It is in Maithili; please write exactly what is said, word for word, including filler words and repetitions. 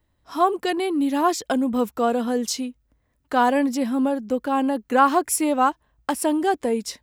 हम कने निराश अनुभव कऽ रहल छी कारण जे हमर दोकानक ग्राहक सेवा असङ्गत अछि।